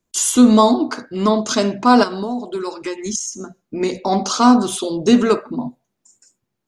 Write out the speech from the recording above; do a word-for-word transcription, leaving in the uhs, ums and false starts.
Ce manque n'entraîne pas la mort de l'organisme mais entrave son développement.